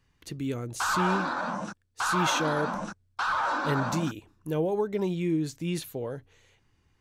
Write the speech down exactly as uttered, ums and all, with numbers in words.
to be on C, C sharp, and D. Now what we're going to use these for